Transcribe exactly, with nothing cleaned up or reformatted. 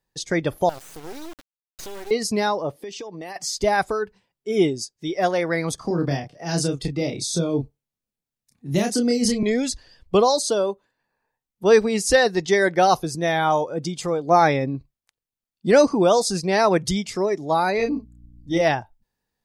this trade to fall through. So it is now official. Matt Stafford is the L A Rams quarterback as of today. So that's amazing news. But also, like we said, that Jared Goff is now a Detroit Lion. You know who else is now a Detroit Lion? Yeah,